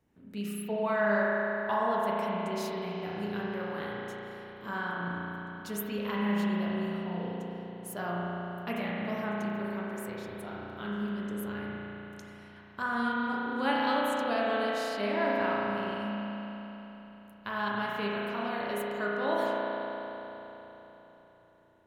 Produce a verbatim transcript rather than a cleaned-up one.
before all of the conditioning that we underwent, um, just the energy that we hold. So again, we'll have deeper conversations on, on human design. Um, what else do I want to share about me? Uh, my favorite color is purple.